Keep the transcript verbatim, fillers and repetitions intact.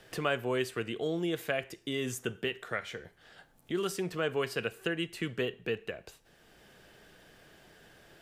to my voice where the only effect is the bit crusher. You're listening to my voice at a thirty-two bit bit depth.